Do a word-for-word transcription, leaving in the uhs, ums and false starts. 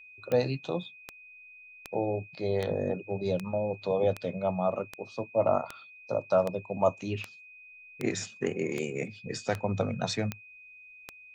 créditos o que el gobierno todavía tenga más recursos para tratar de combatir este, esta contaminación.